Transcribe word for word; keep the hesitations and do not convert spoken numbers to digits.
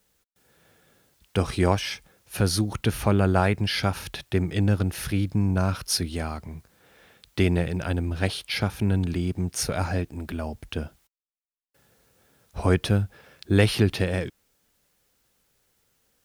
Doch Josch versuchte voller Leidenschaft dem inneren Frieden nachzujagen, den er in einem rechtschaffenen Leben zu erhalten glaubte. Heute lächelte er